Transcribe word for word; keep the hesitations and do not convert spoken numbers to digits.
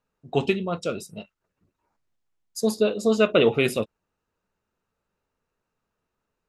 後手に回っちゃうんですね。そうすると、そうするとやっぱりオフェンスは